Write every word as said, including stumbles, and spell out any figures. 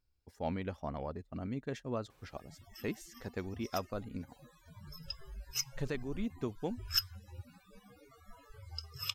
فامیل خانوادتان هم میکشه و از خوشحال است. سیس کتگوری اول اینها. کتگوری دوم